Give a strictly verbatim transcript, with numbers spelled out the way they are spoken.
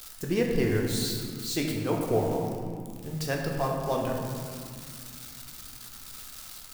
To be appears, seeking no quarrel, intent upon plunder.